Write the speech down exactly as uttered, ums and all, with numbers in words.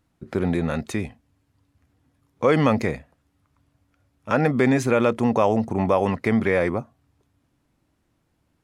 tirindi nanti oy manke an benisra la tun ka on kurumba on kembre ayba